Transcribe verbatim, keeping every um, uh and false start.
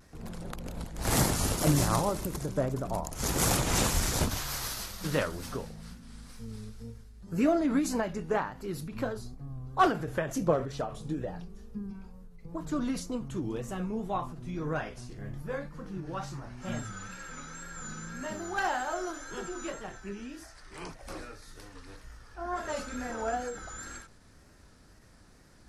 And now I'll take the bags off. There we go. The only reason I did that is because all of the fancy barbershops do that. What you're listening to as I move off to your right here and very quickly wash my hands. Manuel, could you get that, please? Yes, sir. Oh, thank you, Manuel.